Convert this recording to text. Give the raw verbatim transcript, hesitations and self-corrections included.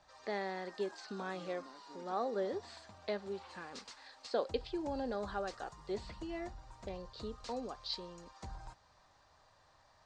that gets my hair flawless every time. So if you want to know how I got this hair, then keep on watching.